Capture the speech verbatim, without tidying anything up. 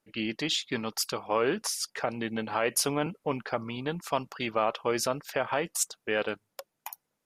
Energetisch genutzte Holz kann in den Heizungen und Kaminen von Privathäusern verheizt werden.